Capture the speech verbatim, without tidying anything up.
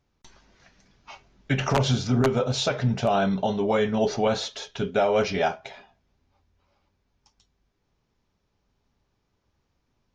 It crosses the river a second time on the way northwest to Dowagiac.